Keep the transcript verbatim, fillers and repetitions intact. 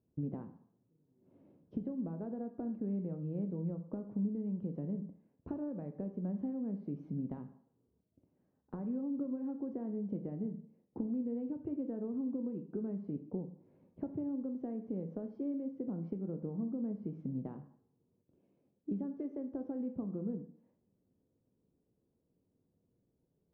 입니다. 기존 마가다락방 교회 명의의 농협과 국민은행 계좌는 팔월 말까지만 사용할 수 있습니다. 아류 헌금을 하고자 하는 제자는 국민은행 협회계좌로 헌금을 입금할 수 있고 협회 헌금 사이트에서 씨엠에스 방식으로도 헌금할 수 있습니다. 이삼칠 센터 설립 헌금은